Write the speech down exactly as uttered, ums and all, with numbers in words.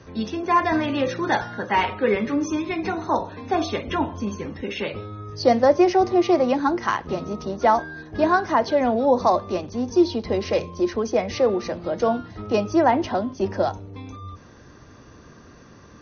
已添加单位列出的，可在个人中心认证后再选中进行退税。选择接收退税的银行卡，点击提交，银行卡确认无误后，点击继续退税即出现税务审核中，点击完成即可。